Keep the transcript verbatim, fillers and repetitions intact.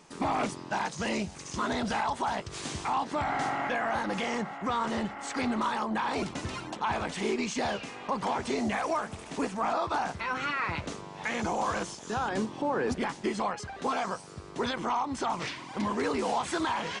Buzz, that's me. My name's Alfred. Alfred! There I am again, running, screaming my own name. I have a T V show on Cartoon Network with Robo. Oh, hi. And Horace. Yeah, I'm Horace. Yeah, he's Horace. Whatever. We're the problem solvers, and we're really awesome at it.